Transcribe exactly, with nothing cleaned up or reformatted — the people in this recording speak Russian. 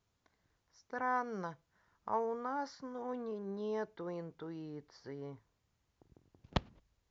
странно а у нас ноне нету интуиции